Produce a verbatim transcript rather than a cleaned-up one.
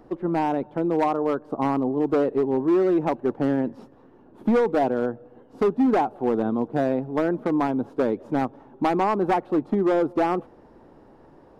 Dramatic, turn the waterworks on a little bit. It will really help your parents feel better. So do that for them, okay? Learn from my mistakes. Now, my mom is actually two rows down.